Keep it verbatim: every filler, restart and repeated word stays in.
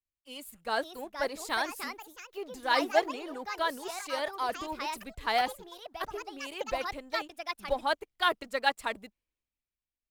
ਇਸ ਗੱਲ ਤੋਂ ਪਰੇਸ਼ਾਨ ਸੀ ਕੀ ਡਰਾਈਵਰ ਨੇ ਲੋਕਾਂ ਨੂੰ ਸ਼ੇਅਰ ਆਟੋ ਵਿੱਚ ਬਿਠਾਇਆ ਸੀ ਅਤੇ ਮੇਰੇ ਬੈਠਣ ਲਈ ਬਹੁਤ ਘੱਟ ਜਗ੍ਹਾ ਛੱਡ ਦਿੱਤੀ।